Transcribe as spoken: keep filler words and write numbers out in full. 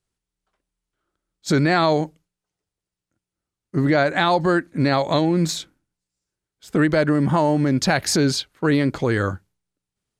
So now we've got Albert now owns his three-bedroom home in Texas, free and clear.